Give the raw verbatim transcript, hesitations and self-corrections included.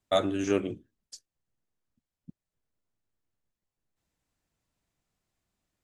عند جوني.